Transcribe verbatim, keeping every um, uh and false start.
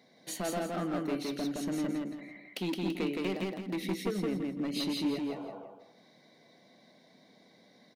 Passava el mateix pensament. Qui hi caiguera difícilment n'eixiria.